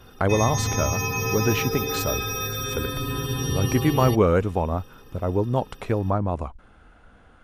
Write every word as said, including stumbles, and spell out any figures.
I will ask her whether she thinks so, said Philip, and I give you my word of honour that I will not kill my mother.